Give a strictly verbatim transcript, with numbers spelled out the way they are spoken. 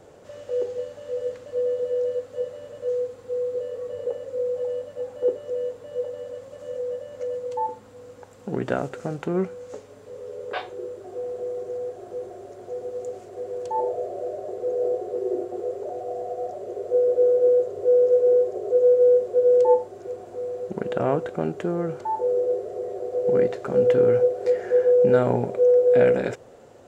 Without contour. Without contour. With contour. Now R F.